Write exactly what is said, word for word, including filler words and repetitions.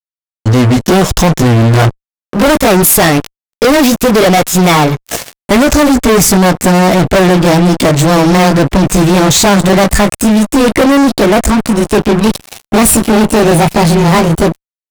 Il est huit heures trente et une. Bretagne cinq, l'invité de la matinale. Notre invité ce matin est Paul Le Garnic, adjoint au maire de Pontivy en charge de l'attractivité économique, la tranquillité publique, la sécurité et les affaires générales.